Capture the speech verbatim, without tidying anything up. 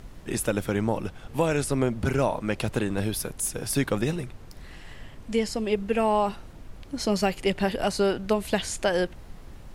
istället för i moll. Vad är det som är bra med Katarinahusets psykavdelning? Det som är bra, som sagt, är pers- alltså de flesta i